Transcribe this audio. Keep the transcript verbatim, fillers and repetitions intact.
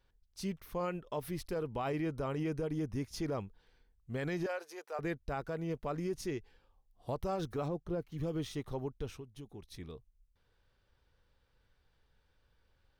চিটফাণ্ড অফিসটার বাইরে দাঁড়িয়ে দাঁড়িয়ে দেখছিলাম ম্যানেজার যে তাদের টাকা নিয়ে পালিয়েছে, হতাশ গ্রাহকরা কীভাবে সে খবরটা সহ্য করছিল।